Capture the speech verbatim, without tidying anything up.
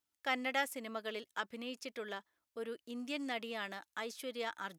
കന്നഡ സിനിമകളിൽ അഭിനയിച്ചിട്ടുള്ള ഒരു ഇന്ത്യൻ നടിയാണ് ഐശ്വര്യ അർജുൻ.